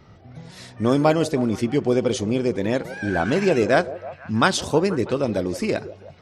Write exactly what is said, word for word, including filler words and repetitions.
No en vano este municipio puede presumir de tener la media de edad más joven de toda Andalucía.